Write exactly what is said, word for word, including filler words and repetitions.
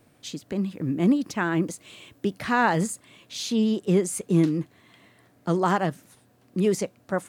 She's been here many times because she is in a lot of music performances.